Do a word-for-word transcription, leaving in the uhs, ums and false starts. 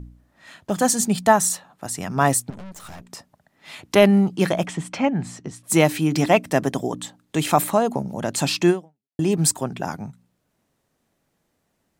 Doch das ist nicht das, was sie am meisten umtreibt. Denn ihre Existenz ist sehr viel direkter bedroht, durch Verfolgung oder Zerstörung der Lebensgrundlagen.